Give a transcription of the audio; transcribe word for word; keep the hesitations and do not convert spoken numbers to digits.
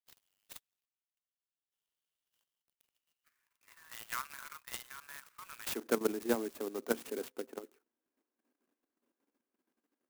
Я не, я не впевнений, що в тебе не з'явиться воно теж через п'ять років.